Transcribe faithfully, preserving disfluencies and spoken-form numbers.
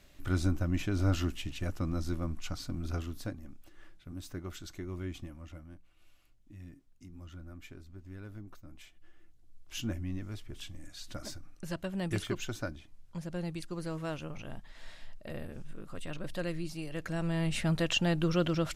prezentami się zarzucić. Ja to nazywam czasem zarzuceniem, że my z tego wszystkiego wyjść nie możemy i, i może nam się zbyt wiele wymknąć. Przynajmniej niebezpiecznie jest czasem, Zapewne jak biskup... się przesadzi. Zapewne biskup zauważył, że y, chociażby w telewizji reklamy świąteczne dużo, dużo